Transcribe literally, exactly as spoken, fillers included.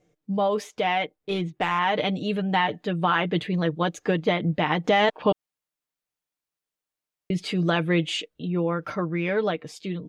most debt is bad, and even that divide between like what's good debt and bad debt, quote, is to leverage your career like a student